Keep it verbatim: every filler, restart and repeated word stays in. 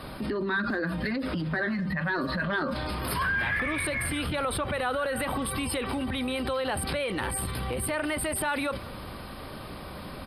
Dos más a las tres y paran encerrados, cerrados. La Cruz exige a los operadores de justicia el cumplimiento de las penas. De ser necesario,